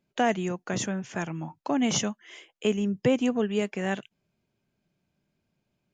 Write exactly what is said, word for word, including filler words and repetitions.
Darío cayó enfermo; con ello, el imperio volvía a quedar